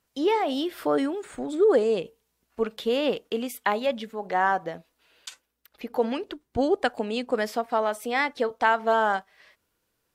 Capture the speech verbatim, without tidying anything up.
E aí foi um fuzuê, porque eles, aí a advogada ficou muito puta comigo, começou a falar assim, ah, que eu tava